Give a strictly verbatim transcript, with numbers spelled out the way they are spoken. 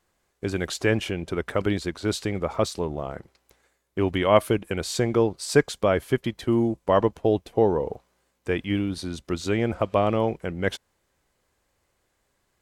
is an extension to the company's existing The Hustler line. It will be offered in a single six by fifty-two barber pole Toro that uses Brazilian Habano and Mexican